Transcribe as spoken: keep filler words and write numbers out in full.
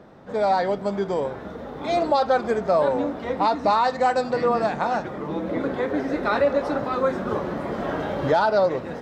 ಐವತ್ತು ಮಂದಿದು ಏನು ಮಾತಾಡ್ತೀರಿ ತಾವು? ಆ ತಾಜ್ ಗಾರ್ಡನ್ದಲ್ಲಿ ಹೋದ ಕೆಪಿಸಿಸಿ ಕಾರ್ಯಾಧ್ಯಕ್ಷರು ಭಾಗವಹಿಸಿದ್ರು. ಯಾರು ಅವರು?